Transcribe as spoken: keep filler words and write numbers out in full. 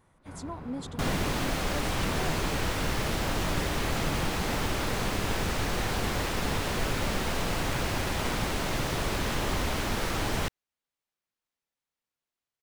It's not Mister